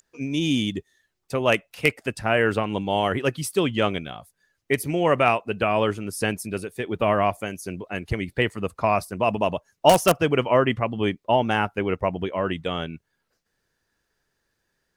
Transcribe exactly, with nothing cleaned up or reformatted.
need to like kick the tires on Lamar. He, like he's still young enough. It's more about the dollars and the cents and does it fit with our offense and and can we pay for the cost and blah, blah, blah, blah. All stuff they would have already probably, all math they would have probably already done.